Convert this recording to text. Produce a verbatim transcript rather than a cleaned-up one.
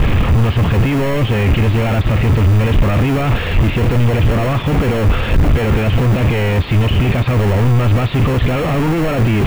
unos objetivos, eh, quieres llegar hasta ciertos niveles por arriba y ciertos niveles por abajo, pero, pero te das cuenta que si no explicas algo aún más básico, es que algo, algo que igual a ti